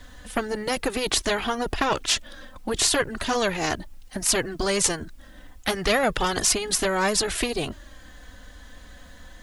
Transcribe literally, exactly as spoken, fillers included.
From the neck of each there hung a pouch, which certain colour had, and certain blazon, and thereupon it seems their eyes are feeding.